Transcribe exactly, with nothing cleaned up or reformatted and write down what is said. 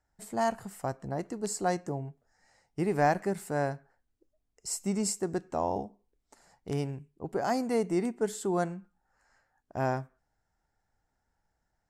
vlerk gevat en hy het toe besluit om hierdie werker vir studies te betaal en op die einde het hierdie persoon uh,